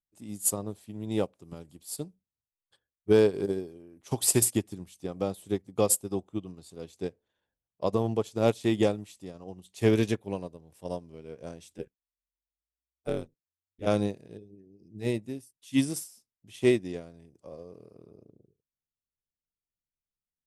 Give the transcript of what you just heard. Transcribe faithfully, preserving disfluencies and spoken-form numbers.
İsa'nın filmini yaptı Mel Gibson. Ve e, çok ses getirmişti yani. Ben sürekli gazetede okuyordum mesela, işte adamın başına her şey gelmişti yani, onu çevirecek olan adamın falan böyle yani işte. Evet. Yani e, neydi? Jesus bir şeydi yani. Aa,